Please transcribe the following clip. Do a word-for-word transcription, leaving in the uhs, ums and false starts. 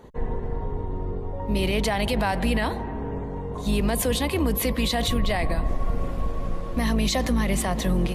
मेरे जाने के बाद भी ना ये मत सोचना कि मुझसे पीछा छूट जाएगा। मैं हमेशा तुम्हारे साथ रहूंगी।